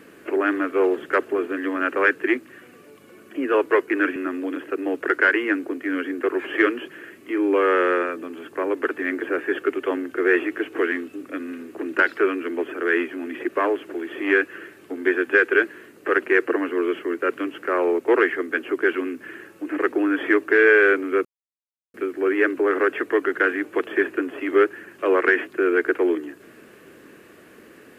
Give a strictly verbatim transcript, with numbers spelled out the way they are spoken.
Problemes als cables d'enllumenat elèctric i de la pròpia energia en un estat molt precari, en contínues interrupcions, i la, doncs, esclar, l'advertiment que s'ha de fer és que tothom que vegi que es posi en contacte doncs, amb els serveis municipals, policia, bombers, etcètera, perquè per mesures de seguretat doncs, cal córrer. Això em penso que és un, una recomanació que nosaltres la diem per la Garrotxa, però que quasi pot ser extensiva a la resta de Catalunya.